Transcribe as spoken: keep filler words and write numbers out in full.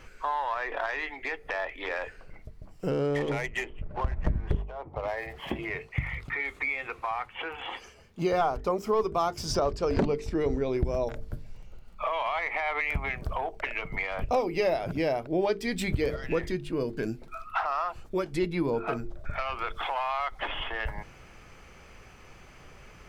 Oh, I, I didn't get that yet. Uh, I just went through the stuff, but I didn't see it. Could it be in the boxes? Yeah, don't throw the boxes out till you look through them really well. Oh, I haven't even opened them yet. Oh, yeah, yeah. Well, what did you get? What did you open? Huh? What did you open? Uh, uh, the clocks and